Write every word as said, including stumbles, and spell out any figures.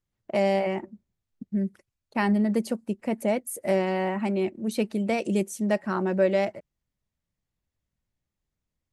Ee, hı. Kendine de çok dikkat et. Ee, hani bu şekilde iletişimde kalma. Böyle